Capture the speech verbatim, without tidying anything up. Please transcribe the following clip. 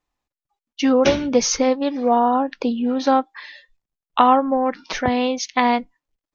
During the Civil War, the use of armored trains and